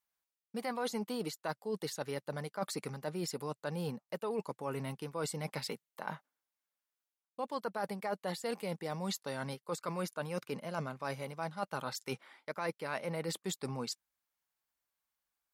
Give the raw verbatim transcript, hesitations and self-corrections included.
Miten voisin tiivistää kultissa viettämäni kaksikymmentäviisi vuotta niin, että ulkopuolinenkin voisi ne käsittää? Lopulta päätin käyttää selkeimpiä muistojani, koska muistan jotkin elämänvaiheeni vain hatarasti ja kaikkea en edes pysty muistamaan.